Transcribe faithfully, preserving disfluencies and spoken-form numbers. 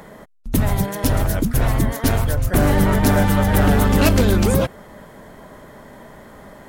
Evans.